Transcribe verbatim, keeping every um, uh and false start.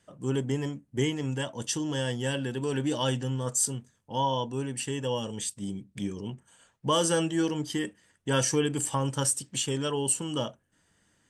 Böyle benim beynimde açılmayan yerleri böyle bir aydınlatsın. Aa, böyle bir şey de varmış diyeyim diyorum. Bazen diyorum ki ya şöyle bir fantastik bir şeyler olsun da